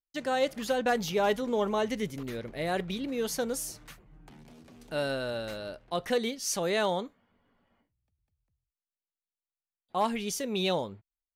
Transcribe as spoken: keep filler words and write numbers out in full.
Gayet güzel. Ben G-Idol normalde de dinliyorum. Eğer bilmiyorsanız ee, Akali, Soyeon, Ahri ise Miyeon.